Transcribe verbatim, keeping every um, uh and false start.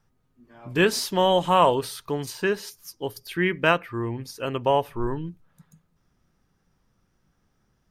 This small house consists of three bedrooms and a bathroom.